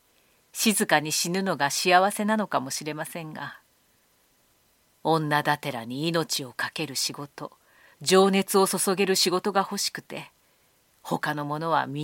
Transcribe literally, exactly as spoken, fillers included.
静かに死ぬのが幸せなのかもしれませんが、女だてらに命を懸ける仕事、情熱を注げる仕事が欲しくて、他のものはみ